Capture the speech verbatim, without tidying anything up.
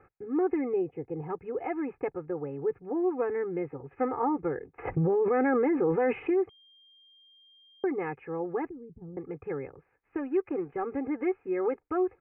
Mother Nature can help you every step of the way with Wool Runner Mizzles from Allbirds. Wool Runner Mizzles are shoes for natural weather repellent materials, so you can jump into this year with both